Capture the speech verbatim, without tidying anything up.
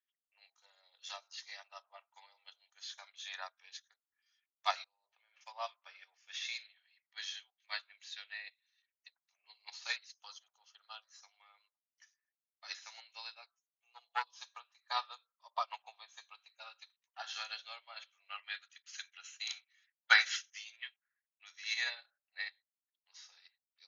nunca, já cheguei a andar de barco com ele, mas nunca chegámos a ir à pesca. Pá, ele também me falava, pá, é o fascínio, e depois o que mais me impressiona é, tipo, não, não sei se podes me confirmar, isso é uma, pá, isso é uma modalidade que não pode ser praticada, opá, não convém ser praticada, tipo, às horas normais, porque normal é tipo sempre assim, bem cedinho, no dia, né, não sei, eu